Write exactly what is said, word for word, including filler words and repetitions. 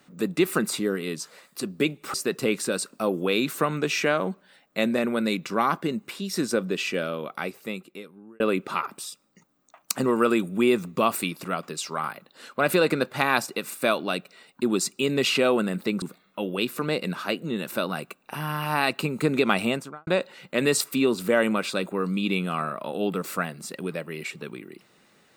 The difference here is it's a big press that takes us away from the show. And then when they drop in pieces of the show, I think it really pops. And we're really with Buffy throughout this ride. When I feel like in the past, it felt like it was in the show and then things move away from it and heightened, and it felt like, ah, I can, couldn't get my hands around it. And this feels very much like we're meeting our older friends with every issue that we read.